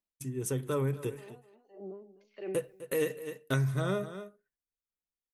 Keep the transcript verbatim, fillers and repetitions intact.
Sí, exactamente. No, no, tremendo, tremendo. Eh, eh, eh, ajá.